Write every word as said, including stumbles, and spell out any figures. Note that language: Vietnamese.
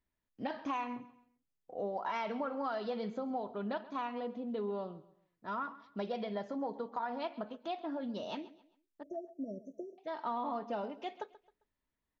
Nấc thang. Ồ à, đúng rồi đúng rồi, gia đình số một rồi nấc thang lên thiên đường. Đó mà gia đình là số một tôi coi hết, mà cái kết nó hơi nhảm. Nó kết mà cái kết đó, ồ trời, cái kết tức.